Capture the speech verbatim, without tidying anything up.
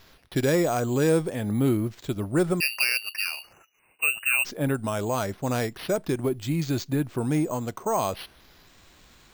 Today I live and move to the rhythm entered my life when I accepted what Jesus did for me on the cross.